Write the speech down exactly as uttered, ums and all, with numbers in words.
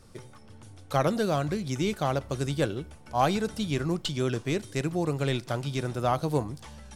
கடந்த ஆண்டு இதே காலப்பகுதியில் ஆயிரத்தி இருநூற்றி ஏழு பேர் தெருவோரங்களில் தங்கியிருந்ததாகவும்